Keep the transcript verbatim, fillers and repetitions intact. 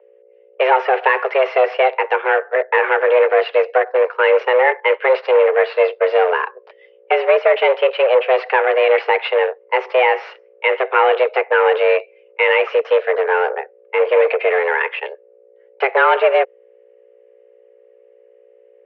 He's also a faculty associate at the Harvard, at Harvard University's Berkman Klein Center and Princeton University's Brazil Lab. His research and teaching interests cover the intersection of S T S, anthropology of technology, and I C T for development, and human-computer interaction. Technology